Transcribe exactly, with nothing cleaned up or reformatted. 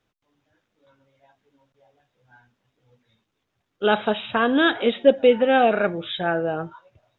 La façana és de pedra arrebossada.